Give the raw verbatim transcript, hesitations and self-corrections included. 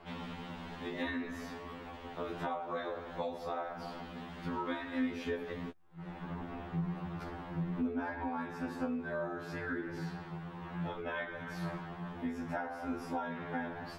the ends of the top rail, both sides, to prevent any shifting. In the MagnaLine system, there are a series of magnets. These attach to the sliding panels.